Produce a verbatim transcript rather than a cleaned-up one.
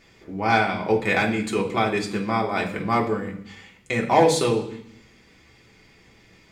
wow, okay, I need to apply this in my life, in my brain. And also,